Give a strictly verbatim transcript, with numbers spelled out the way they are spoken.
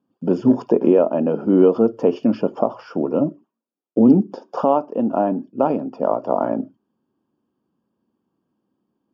besuchte er eine höhere technische Fachschule und trat in ein Laientheater ein.